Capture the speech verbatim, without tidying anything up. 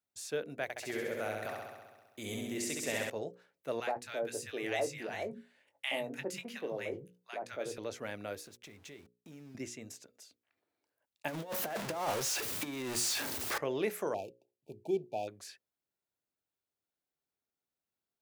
certain bacteria of our gut. In this example, the Lactobacilliaceae, and particularly Lactobacillus rhamnosus G G in this instance. And what that does is proliferate the good bugs